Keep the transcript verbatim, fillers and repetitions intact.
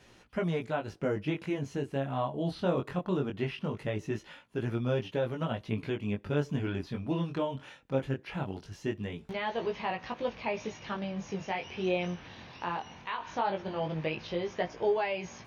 Premier Gladys Berejiklian says there are also a couple of additional cases that have emerged overnight, including a person who lives in Wollongong but had travelled to Sydney. Now that we've had a couple of cases come in since eight p m uh, outside of the northern beaches, that's always